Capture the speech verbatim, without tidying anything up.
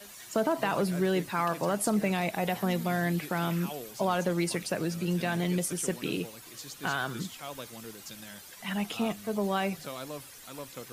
So I thought that was really powerful. That's something I, I definitely learned from a lot of the research that was being done in Mississippi. Um, and I can't for the life. So I love, I love Totoro.